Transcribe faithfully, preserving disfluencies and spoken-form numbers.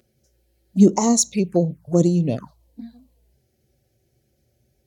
you ask people, what do you know?